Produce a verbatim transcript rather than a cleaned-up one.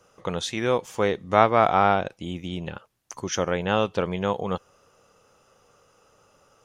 conocido fue Baba-ad-Dina, cuyo reinado terminó unos